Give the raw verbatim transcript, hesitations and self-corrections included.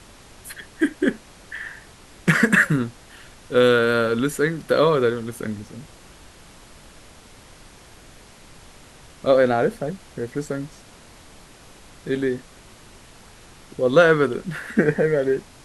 آه لوس انجلس، اه تقريبا لوس انجلس. اه اه انا عارفها، ايوه هي في لوس انجلس. ايه ليه؟ والله ابدا. عيب عليك.